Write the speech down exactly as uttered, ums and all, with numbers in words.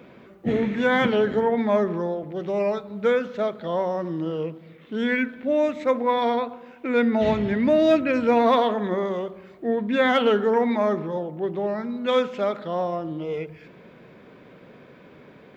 ou bien les grands majors voudront de sa canne. Il faut savoir les monuments des armes, ou bien les grands majors voudront de sa canne.